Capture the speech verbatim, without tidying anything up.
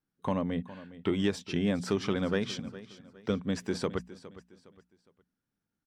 economy to E S G and social innovation. Don't miss this opportunity.